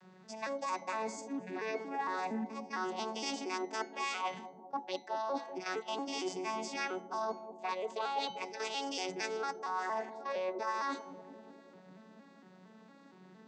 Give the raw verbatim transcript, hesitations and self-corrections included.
Silang gatas maburon ng English ng kape. Kopi ko ng English ng shampoo. Sunset ng English ng motor. Hulda